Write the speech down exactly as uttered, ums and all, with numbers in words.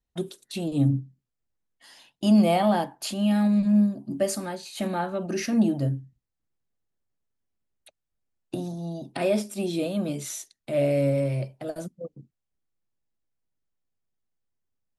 do que tinha. E nela tinha um, um personagem que chamava Bruxonilda. E aí as trigêmeas, é, elas